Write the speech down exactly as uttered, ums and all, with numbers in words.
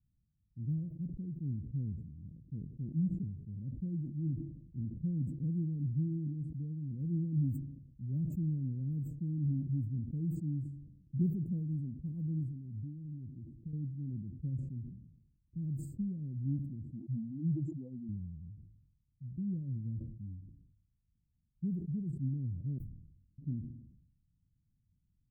God, I pray for encouragement for, for each of us, Lord. I pray that you encourage everyone here in this building and everyone who's watching on the live stream who, who's been facing difficulties and problems and they're dealing with discouragement or depression. God, see our weakness and lead us where we are. Be our refuge. Give, give us more hope.